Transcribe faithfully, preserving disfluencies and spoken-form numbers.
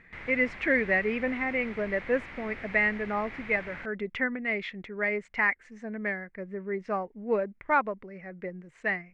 It is true that even had England at this point abandoned altogether her determination to raise taxes in America, the result would probably have been the same.